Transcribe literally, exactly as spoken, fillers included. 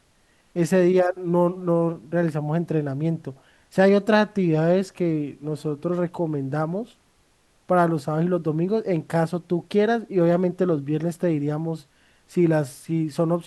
Ese día no, no realizamos entrenamiento. O sea, hay otras actividades que nosotros recomendamos para los sábados y los domingos, en caso tú quieras, y obviamente los viernes te diríamos si las, si son opciones